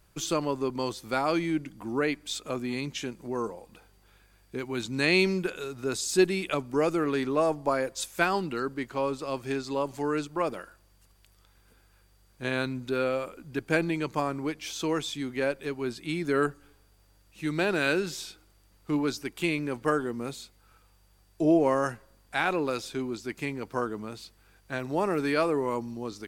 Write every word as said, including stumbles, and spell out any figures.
some of the most valued grapes of the ancient world. It was named the city of brotherly love by its founder because of his love for his brother. And uh, depending upon which source you get, it was either Eumenes, who was the king of Pergamus, or Attalus, who was the king of Pergamus, and one or the other of them was the